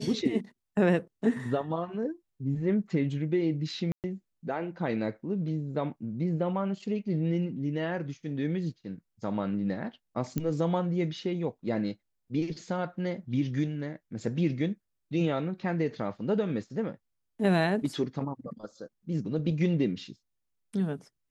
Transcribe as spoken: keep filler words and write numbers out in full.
Bu şey Evet. zamanı bizim tecrübe edişimizden kaynaklı. Biz zam biz zamanı sürekli line- lineer düşündüğümüz için zaman lineer. Aslında zaman diye bir şey yok. Yani bir saat ne, bir gün ne? Mesela bir gün dünyanın kendi etrafında dönmesi değil mi? Bir Evet. tur tamamlaması. Biz buna bir gün demişiz. Evet.